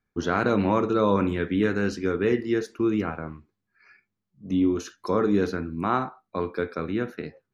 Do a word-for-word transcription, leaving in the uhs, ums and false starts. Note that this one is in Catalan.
Posàrem ordre on hi havia desgavell i estudiàrem, Dioscòrdies en mà, el que calia fer.